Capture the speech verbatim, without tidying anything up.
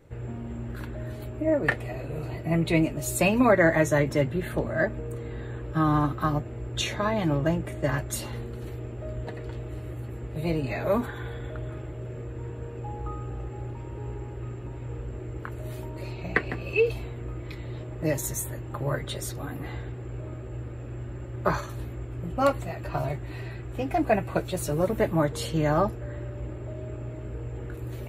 Here we go. And I'm doing it in the same order as I did before. Uh, I'll try and link that video. Okay. This is the gorgeous one. Oh, love that color. I think I'm going to put just a little bit more teal